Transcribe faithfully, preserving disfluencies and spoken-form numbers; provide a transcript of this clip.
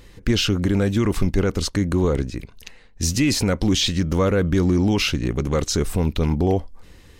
пеших гренадеров императорской гвардии. Здесь, на площади двора Белой лошади, во дворце Фонтенбло,